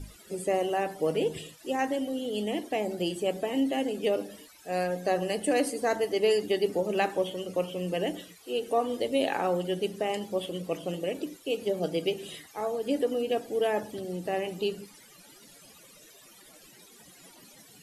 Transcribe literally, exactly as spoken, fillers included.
मिसाइला परे इहादे मुई इने पैन देइछे पैनटा निजर तारने चॉइस हिसाब से देबे जदि बहला पसंद करसन बेले टी कम देबे आउ जदि पैन पसंद करसन बेले टिके जह देबे आउ जेहेतु मुई पूरा तारे डीप